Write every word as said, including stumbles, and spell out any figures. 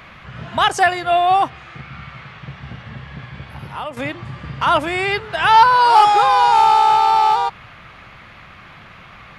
Marcelino. Alvin. Alvin. Oh, gol!